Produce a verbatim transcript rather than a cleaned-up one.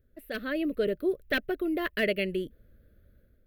సహాయము కొరకు తప్పకుండా అడగండి.